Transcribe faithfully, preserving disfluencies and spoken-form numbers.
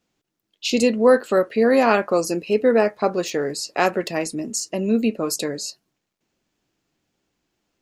She did work for periodicals and paperback publishers, advertisements, and movie posters.